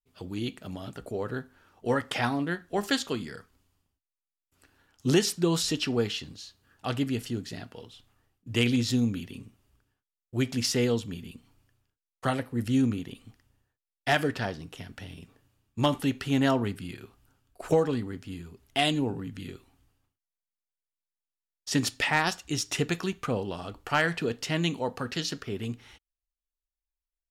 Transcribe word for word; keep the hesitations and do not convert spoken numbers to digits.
a week, a month, a quarter, or a calendar, or fiscal year. List those situations. I'll give you a few examples. Daily Zoom meeting, weekly sales meeting, product review meeting, advertising campaign, monthly P and L review, quarterly review, annual review. Since past is typically prologue, prior to attending or participating